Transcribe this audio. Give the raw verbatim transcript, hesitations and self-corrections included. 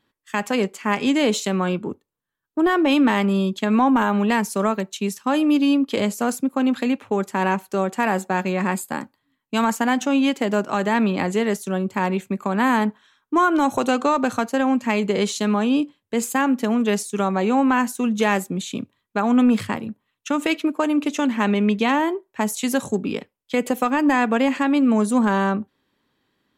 خطای تایید اجتماعی بود. اونم به این معنی که ما معمولاً سراغ چیزهایی میریم که احساس میکنیم خیلی پرطرفدارتر از بقیه هستن. یا مثلا چون یه تعداد آدمی از یه رستورانی تعریف میکنن، ما هم ناخودآگاه به خاطر اون تایید اجتماعی به سمت اون رستوران و یا اون محصول جذب میشیم و اونو میخریم. چون فکر میکنیم که چون همه میگن پس چیز خوبیه. که اتفاقا درباره همین موضوع هم